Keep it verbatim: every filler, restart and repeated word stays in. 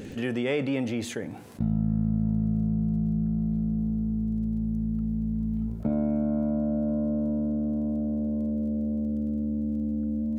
Do the A, D, and G string.